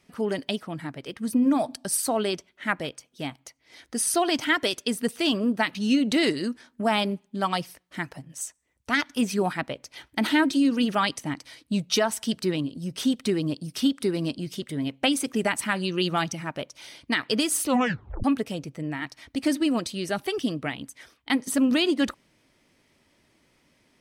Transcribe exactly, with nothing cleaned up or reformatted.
call an acorn habit. It was not a solid habit yet. The solid habit is the thing that you do when life happens. That is your habit. And how do you rewrite that? You just keep doing it. You keep doing it. You keep doing it. You keep doing it. Basically, that's how you rewrite a habit. Now, it is slightly complicated than that because we want to use our thinking brains. And some really good